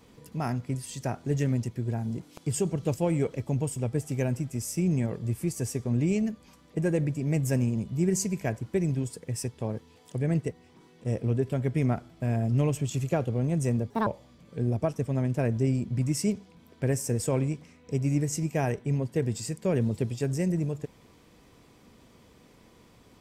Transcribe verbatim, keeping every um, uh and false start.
ma anche di società leggermente più grandi. Il suo portafoglio è composto da prestiti garantiti senior di first e second lien e da debiti mezzanini, diversificati per industria e settore. Ovviamente, eh, l'ho detto anche prima, eh, non l'ho specificato per ogni azienda, però la parte fondamentale dei B D C per essere solidi è di diversificare in molteplici settori, in molteplici aziende, di molte